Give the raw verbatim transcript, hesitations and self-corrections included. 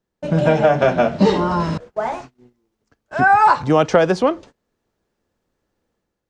What? Do you want to try this one?